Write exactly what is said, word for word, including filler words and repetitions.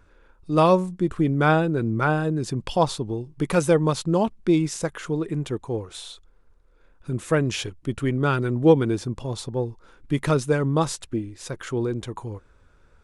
Love between man and man is impossible because there must not be sexual intercourse. And friendship between man and woman is impossible because there must be sexual intercourse.